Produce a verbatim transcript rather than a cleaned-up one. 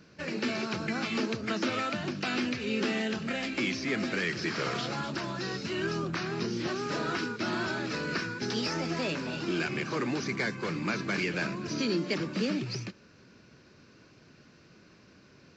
Y siempre éxitos. Kiss F M. La mejor música con más variedad. Sin interrupciones.